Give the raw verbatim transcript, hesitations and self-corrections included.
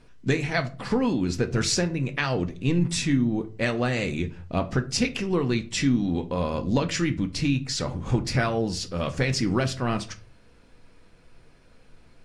They have crews that they're sending out into L A, uh, particularly to uh, luxury boutiques, uh, hotels, uh, fancy restaurants,